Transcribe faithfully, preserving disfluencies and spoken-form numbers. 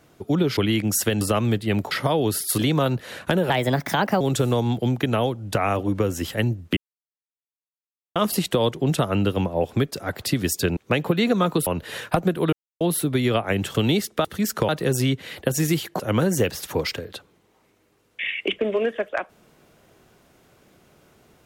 Ulle-Kollegen Sven zusammen mit ihrem Schaus zu Lehmann eine Reise nach Krakau unternommen, um genau darüber sich ein Bild traf sich dort unter anderem auch mit Aktivistinnen. Mein Kollege Markus Horn hat mit Ulle Schaus über ihre Eintritt zunächst bei Prisko hat er sie, dass sie sich einmal selbst vorstellt. Ich bin Bundestagsabgeordnete